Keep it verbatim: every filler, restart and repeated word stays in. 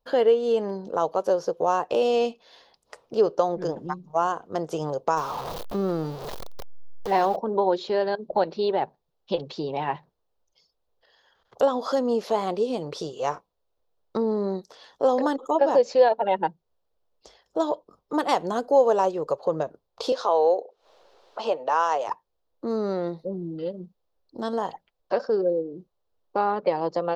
เคยได้ยินเราก็จะรู้สึกว่าเอ๊ะอยู่ตรงอืกึ่งกลางมว่ามันจริงหรือเปล่าอืมแล้วคุณโบเชื่อเรื่องคนที่แบบเห็นผีไหมคะเราเคยมีแฟนที่เห็นผีอ่ะอืมแล้วก็มันก็แบบ ก็คือเชื่อใช่ไหมคะเรามันแอบน่ากลัวเวลาอยู่กับคนแบบที่เขาเห็นได้อ่ะอืมอืมนั่นแหละก็คือก็เดี๋ยวเราจะมา